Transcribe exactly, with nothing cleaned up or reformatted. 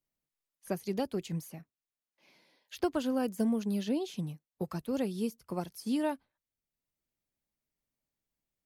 Сосредоточимся. Что пожелать замужней женщине, у которой есть квартира,